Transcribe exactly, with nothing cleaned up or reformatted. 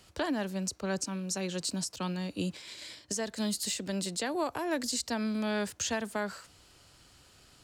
plener, więc polecam zajrzeć na strony i zerknąć, co się będzie działo, ale gdzieś tam w przerwach